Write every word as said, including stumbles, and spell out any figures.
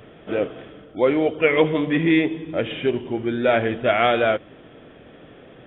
ويوقعهم به الشرك بالله تعالى.